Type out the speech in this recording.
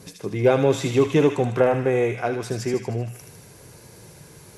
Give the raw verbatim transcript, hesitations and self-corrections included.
Esto, digamos, si yo quiero comprarme algo sencillo como un